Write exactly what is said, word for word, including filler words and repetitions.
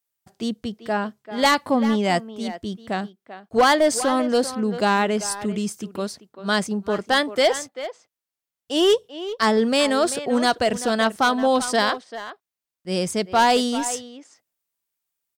típica, la comida típica, cuáles son los lugares turísticos más importantes y al menos una persona famosa de ese país